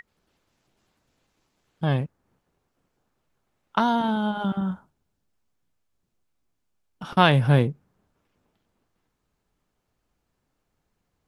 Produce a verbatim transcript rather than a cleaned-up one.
はい。ああ、はいはい。